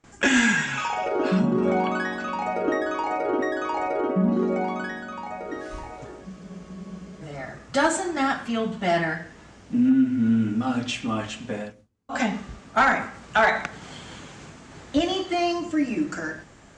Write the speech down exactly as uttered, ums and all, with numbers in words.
There. Doesn't that feel better? Mm-hmm. Much, much better. Okay. All right. All right. Anything for you, Kurt.